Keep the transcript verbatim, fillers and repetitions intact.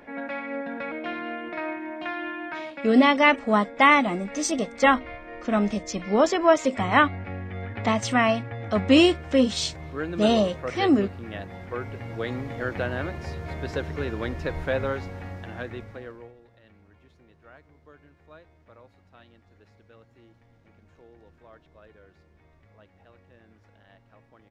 요나가 보았다 라는 뜻이겠죠? 그럼 대체 무엇을 보았을까요? That's right, a big fish. We're in the middle 네, of a project looking at bird wing aerodynamics, specifically the wingtip feathers and how they play a role in reducing the drag of a bird in flight, but also tying into the stability and control of large gliders like pelicans, uh, California